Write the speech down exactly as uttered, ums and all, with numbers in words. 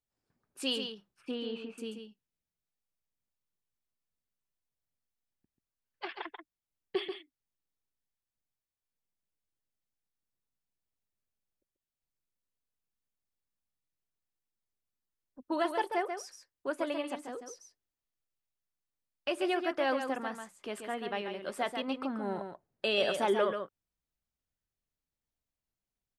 Sí, sí, sí, sí. ¿Jugaste Arceus? ¿Jugaste Legends Arceus? Ese yo creo que te va a gustar más que Scarlet y Violet. O sea, tiene como, eh, o sea, lo,